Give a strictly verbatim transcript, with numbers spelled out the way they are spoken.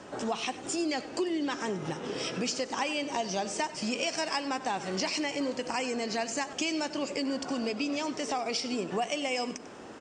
وحطينا كل ما عندنا باش تتعين الجلسة. في آخر المطاف نجحنا إنه تتعين الجلسة، كان ما تروح إنه تكون ما بين يوم تسعة وعشرين وإلا يوم